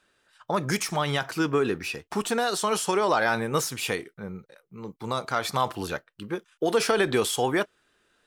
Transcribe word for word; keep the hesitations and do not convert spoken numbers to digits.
Ama güç manyaklığı böyle bir şey. Putin'e sonra soruyorlar yani nasıl bir şey, buna karşı ne yapılacak gibi. O da şöyle diyor: Sovyet